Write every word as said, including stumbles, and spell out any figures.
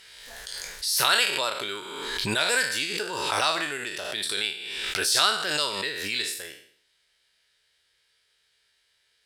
స్థానిక పార్కులు నగర జీవితపు హడావిడి నుండి తప్పించుకొని ప్రశాంతంగా ఉండే వీలిస్తాయి.